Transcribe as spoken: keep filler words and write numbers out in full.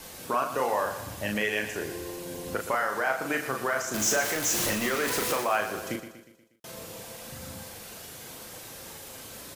front door and made entry. The fire rapidly progressed in seconds and nearly took the lives of two people.